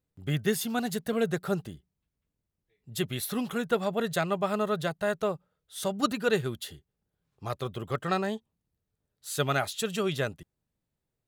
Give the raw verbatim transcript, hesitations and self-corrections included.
ବିଦେଶୀମାନେ ଯେତେବେଳେ ଦେଖନ୍ତି ଯେ ବିଶୃଙ୍ଖଳିତ ଭାବରେ ଯାନବାହନର ଯାତାୟାତ ସବୁ ଦିଗରେ ହେଉଛି, ମାତ୍ର ଦୁର୍ଘଟଣା ନାହିଁ, ସେମାନେ ଆଶ୍ଚର୍ଯ୍ୟ ହୋଇଯାଆନ୍ତି।